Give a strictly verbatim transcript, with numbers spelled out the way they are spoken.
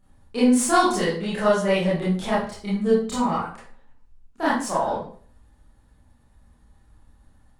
Insulted because they had been kept in the dark. That's all.